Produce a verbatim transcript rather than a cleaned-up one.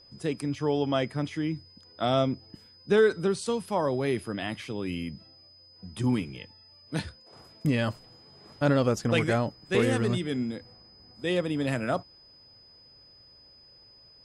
take control of my country. Um, they're they're so far away from actually doing it. Yeah, I don't know if that's gonna like work they, out. They haven't really. even they haven't even had an up.